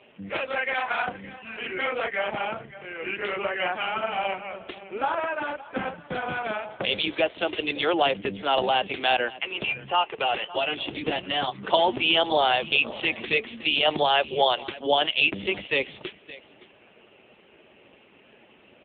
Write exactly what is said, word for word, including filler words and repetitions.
Because I got high, because I got high, because I got high. La la la da da. Maybe you've got something in your life that's not a laughing matter, and you need to talk about it. Why don't you do that now? Call D M Live, eight six six D M Live one, one eight six six